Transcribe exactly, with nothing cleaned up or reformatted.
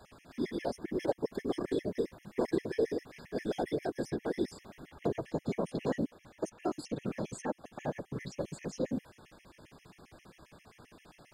y las primeras tecnologías de la área de ese país. El objetivo final es producir realizado para la comercialización.